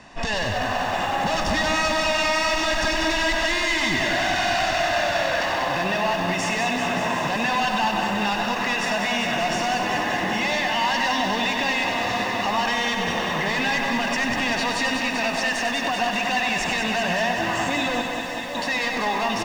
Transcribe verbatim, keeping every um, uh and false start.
धन्यवाद बीसीएल, धन्यवाद नागपुर के सभी दर्शक। ये आज हम होली का हमारे ग्रेनाइट मर्चेंट की एसोसिएशन की तरफ से सभी पदाधिकारी इसके अंदर है। इन लोगों से ये प्रोग्राम